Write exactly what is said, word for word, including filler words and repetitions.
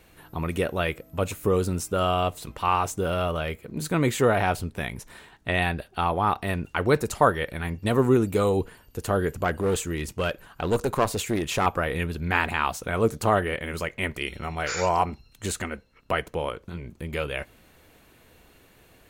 I'm gonna get like a bunch of frozen stuff, some pasta. Like I'm just gonna make sure I have some things. And uh, wow, and I went to Target, and I never really go to Target to buy groceries, but I looked across the street at ShopRite, and it was Madhouse, and I looked at Target, and it was like empty, and I'm like, well, I'm just gonna bite the bullet and, and go there.